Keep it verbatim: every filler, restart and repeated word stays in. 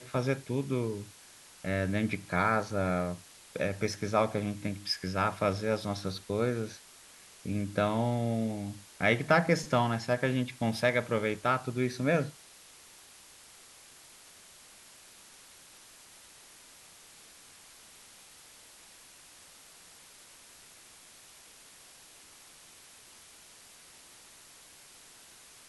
fazer tudo é, dentro de casa, é, pesquisar o que a gente tem que pesquisar, fazer as nossas coisas. Então, aí que tá a questão, né? Será que a gente consegue aproveitar tudo isso mesmo?